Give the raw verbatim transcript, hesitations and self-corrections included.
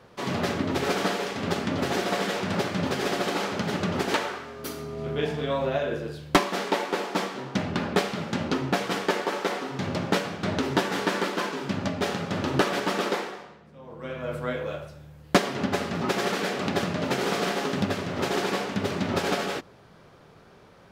So basically all that is it's so right left right left.